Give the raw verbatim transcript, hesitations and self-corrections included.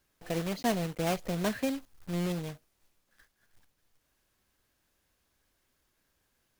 cariñosamente a esta imagen mi niña.